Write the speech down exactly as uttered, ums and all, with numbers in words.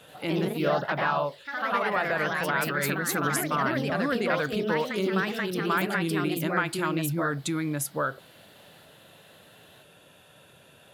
in the field about how do I better collaborate to respond? Who are the other people in my community, in my county who are doing this work?